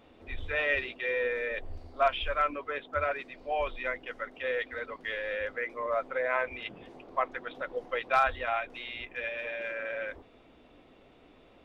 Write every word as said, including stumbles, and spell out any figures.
di seri che lasceranno ben sperare i tifosi, anche perché credo che vengono da tre anni, a parte questa Coppa Italia, di... Eh,